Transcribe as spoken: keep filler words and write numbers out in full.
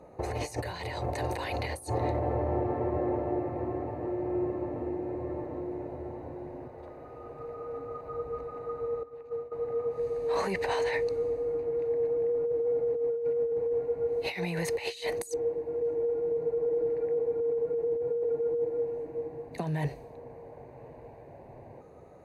Please, God, help them find us. Holy Father, hear me with patience. Amen.